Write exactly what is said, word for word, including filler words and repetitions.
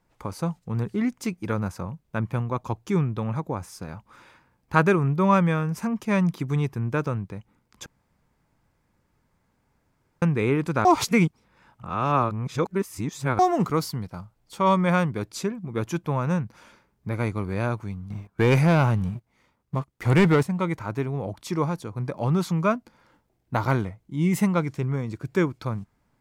싶어서 오늘 일찍 일어나서 남편과 걷기 운동을 하고 왔어요. 다들 운동하면 상쾌한 기분이 든다던데 전 내일도 나... 아, 처음은 그렇습니다. 처음에 한 며칠, 뭐 몇 주 동안은 내가 이걸 왜 하고 있니? 왜 해야 하니? 막 별의별 생각이 다 들고 억지로 하죠. 근데 어느 순간 나갈래. 이 생각이 들면 이제 그때부터